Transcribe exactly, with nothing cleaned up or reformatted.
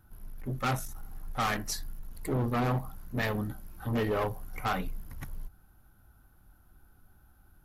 Rhywbeth, paent, gilfael, mewn, hangeuol, rhai.